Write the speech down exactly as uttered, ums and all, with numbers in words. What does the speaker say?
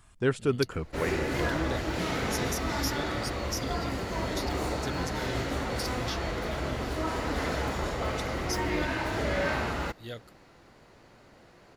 There stood the cook waiting. Як